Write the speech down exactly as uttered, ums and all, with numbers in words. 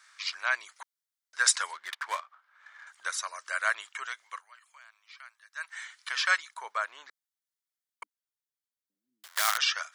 ژنانی دەستەوە گرتووە. دەسەڵاتدارانی تورک بڕوای خۆیان نیشان دەدەن کە شاری کۆبانی داعشە